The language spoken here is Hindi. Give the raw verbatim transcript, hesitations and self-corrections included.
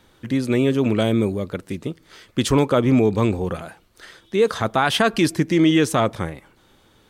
पार्टीज नहीं है जो मुलायम में हुआ करती थी, पिछड़ों का भी मोहभंग हो रहा है। तो एक हताशा की स्थिति में ये साथ आए।